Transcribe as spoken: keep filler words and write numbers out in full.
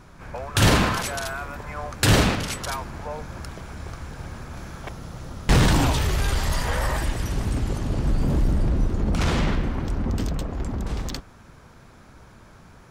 Oneida Avenue, South Slope.